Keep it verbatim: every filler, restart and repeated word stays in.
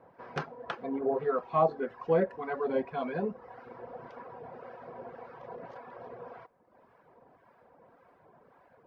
and you will hear a positive click whenever they come in.